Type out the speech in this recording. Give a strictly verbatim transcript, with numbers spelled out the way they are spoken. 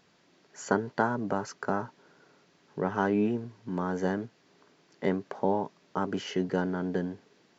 Santha Bhaskar Rahayu Mahzam and Paul Abisheganaden